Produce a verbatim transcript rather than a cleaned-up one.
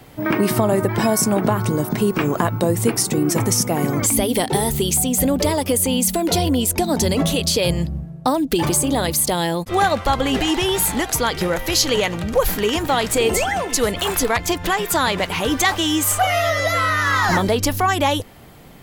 We follow the personal battle of people at both extremes of the scale. Savour earthy seasonal delicacies from Jamie's Garden and Kitchen on B B C Lifestyle. Well, bubbly B Bs, looks like you're officially and woofly invited Woo! to an interactive playtime at Hey Duggie's. Monday to Friday